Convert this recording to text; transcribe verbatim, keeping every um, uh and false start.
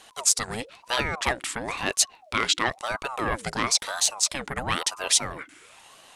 Instantly, Varro jumped from the hedge, dashed out the open door of the glass case, and scampered away to their cellar.